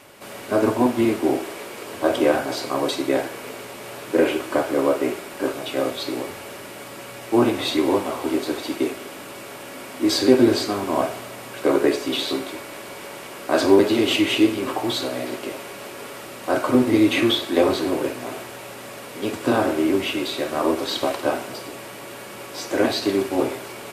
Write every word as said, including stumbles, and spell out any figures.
На другом берегу океана самого себя дрожит капля воды, как начало всего. Корень всего находится в тебе. Исследуй основное, чтобы достичь сути. Освободи ощущение вкуса на языке. Открой двери чувств для возлюбленного. Нектар, льющийся на лотос спонтанности. Страсть и любовь